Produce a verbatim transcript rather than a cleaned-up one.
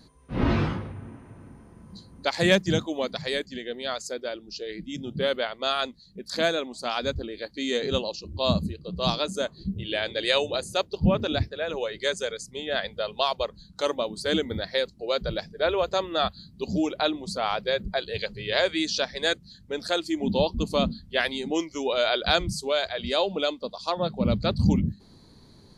تحياتي لكم وتحياتي لجميع السادة المشاهدين. نتابع معا إدخال المساعدات الإغاثية إلى الأشقاء في قطاع غزة، إلا أن اليوم السبت قوات الاحتلال هو إجازة رسمية عند المعبر كرم أبو سالم من ناحية قوات الاحتلال، وتمنع دخول المساعدات الإغاثية. هذه الشاحنات من خلفي متوقفة يعني منذ الأمس واليوم، لم تتحرك ولم تدخل